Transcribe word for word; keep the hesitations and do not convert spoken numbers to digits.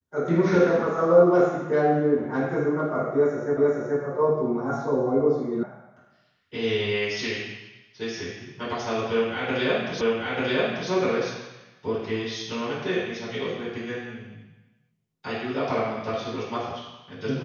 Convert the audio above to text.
¿A ti nunca te ha pasado algo así que alguien antes de una partida se hacía, se hacía todo tu mazo o algo similar? Eh, sí, sí, sí, me ha pasado, pero en realidad me pasó, en realidad me pasó al revés, porque s- normalmente mis amigos me piden ayuda para montarse los mazos. Entonces